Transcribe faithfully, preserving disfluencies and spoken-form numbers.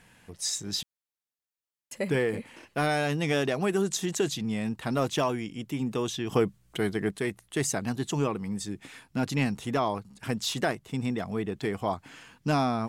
持续。对，呃，那个两位都是其实这几年谈到教育，一定都是会对这个最最闪亮、最重要的名字。那今天很提到，很期待听听两位的对话。那